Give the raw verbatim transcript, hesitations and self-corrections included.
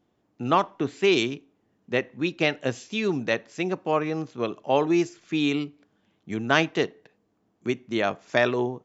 Not to say that we can assume that Singaporeans will always feel united with their fellow